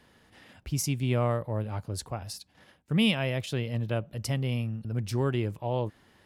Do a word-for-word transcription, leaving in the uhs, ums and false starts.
P C V R or the Oculus Quest. For me, I actually ended up attending the majority of all